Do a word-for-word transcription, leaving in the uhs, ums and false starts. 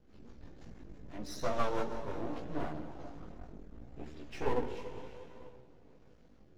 And so the movement is the church.